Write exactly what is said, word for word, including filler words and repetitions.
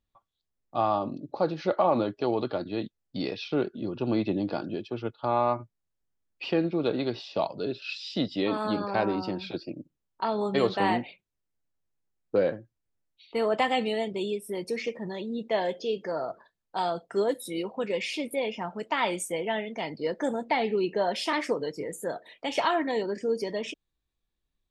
啊，会计师二呢，给我的感觉也是有这么一点点感觉，就是它偏注在一个小的细节引开的一件啊事情，啊，我没有从明白，对。对，我大概明白你的意思，就是可能一的这个呃格局或者事件上会大一些，让人感觉更能带入一个杀手的角色。但是二呢，有的时候觉得是